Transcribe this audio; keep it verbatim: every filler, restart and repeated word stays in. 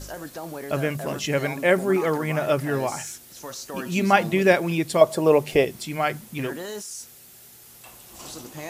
of influence you have in every arena of your life. You might do that when you talk to little kids. You might, you know.